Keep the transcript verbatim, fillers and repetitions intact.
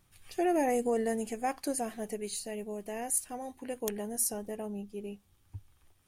چرا برای گلدانی که وقت و زحمت بیشتری برده است همان پول گلدان ساده را میگیری؟